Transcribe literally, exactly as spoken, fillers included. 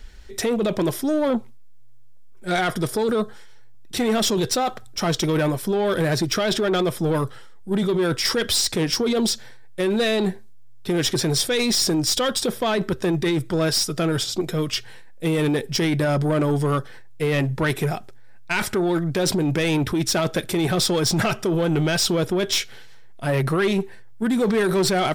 Tangled up on the floor. Uh, after the floater, Kenny Hustle gets up, tries to go down the floor, and as he tries to run down the floor, Rudy Gobert trips Kenrich Williams, and then Kenrich gets in his face and starts to fight, but then Dave Bliss, the Thunder assistant coach, and J-Dub run over and break it up. Afterward, Desmond Bane tweets out that Kenny Hustle is not the one to mess with, which I agree. Rudy Gobert goes out